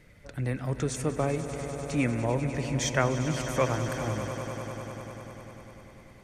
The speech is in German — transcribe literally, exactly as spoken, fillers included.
An den Autos vorbei, die im morgendlichen Stau nicht vorankamen.